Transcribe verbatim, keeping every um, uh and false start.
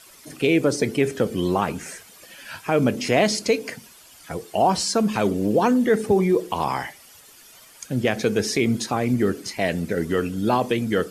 gave us a gift of life. How majestic, how awesome, how wonderful you are. And yet at the same time, you're tender, you're loving, you're